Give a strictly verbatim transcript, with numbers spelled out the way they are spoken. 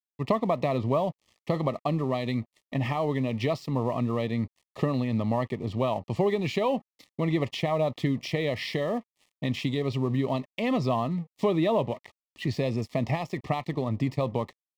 We'll talk about that as well. Talk about underwriting and how we're going to adjust some of our underwriting currently in the market as well. Before we get into the show, I want to give a shout out to Chaya Sher, and she gave us a review on Amazon for the Yellow Book. She says it's a fantastic, practical, and detailed book